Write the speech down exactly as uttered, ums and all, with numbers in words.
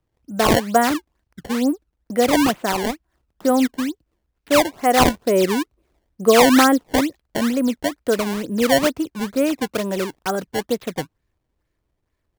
ബാഗ്ബാൻ, ധൂം, ഗരം മസാല, ക്യോങ്കി, ഫിർ Hera fairy, Golmaal ഫിൽ unlimited തുടങ്ങി നിരവധി വിജയ ചിത്രങ്ങളിൽ അവർ പ്രത്യക്ഷപ്പെട്ടു.